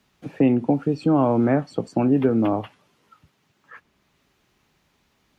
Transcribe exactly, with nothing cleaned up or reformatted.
fait une confession à Homer sur son lit de mort.